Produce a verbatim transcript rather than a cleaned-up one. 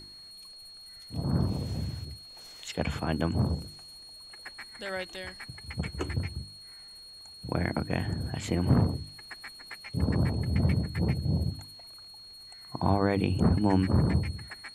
Just gotta find them. They're right there. Where? Okay, I see them. Already, come on.